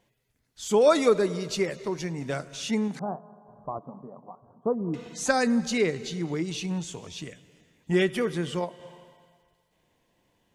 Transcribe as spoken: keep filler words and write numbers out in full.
所有的一切都是你的心态发生变化。所以三界即唯心所现，也就是说，